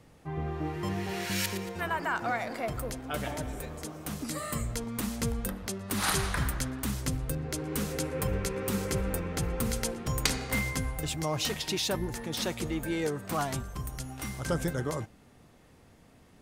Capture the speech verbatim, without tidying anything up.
No, like that. All right. Okay. Cool. Okay. This is my sixty-seventh consecutive year of playing. I don't think they've got a